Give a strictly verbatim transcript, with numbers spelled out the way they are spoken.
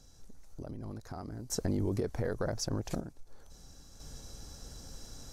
Let me know in the comments, and you will get paragraphs in return.